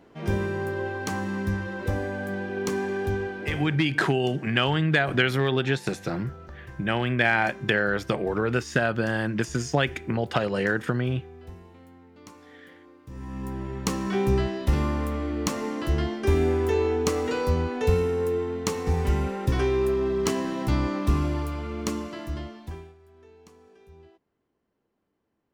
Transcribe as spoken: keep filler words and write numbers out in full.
It would be cool knowing that there's a religious system, knowing that there's the Order of the Seven. This is like multi-layered for me.